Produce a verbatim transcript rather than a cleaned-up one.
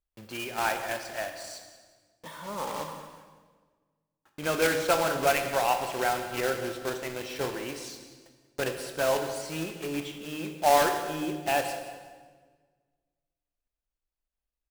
D I S S. Huh. You know, there's someone running for office around here whose first name is Charisse, but it's spelled C H E R E S.